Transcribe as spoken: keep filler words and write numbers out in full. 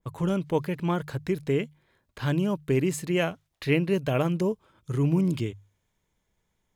ᱟᱹᱠᱷᱩᱲᱟᱱ ᱯᱚᱠᱮᱴᱢᱟᱨ ᱠᱷᱟᱹᱛᱤᱨᱛᱮ ᱛᱷᱟᱹᱱᱤᱭᱚ ᱯᱮᱨᱤᱥ ᱨᱮᱭᱟᱜ ᱴᱨᱮᱱ ᱨᱮ ᱫᱟᱲᱟᱱ ᱫᱚ ᱨᱩᱢᱩᱧ ᱜᱮ ᱾